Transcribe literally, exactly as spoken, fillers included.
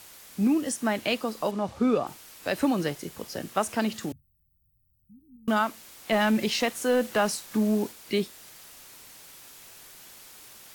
Nun ist mein A C O S auch noch höher, bei fünfundsechzig Prozent. Was kann ich tun? Na, ähm, ich schätze, dass du dich